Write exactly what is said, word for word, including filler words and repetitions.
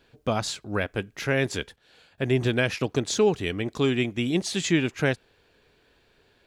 Bus Rapid Transit, an international consortium including the Institute of Transport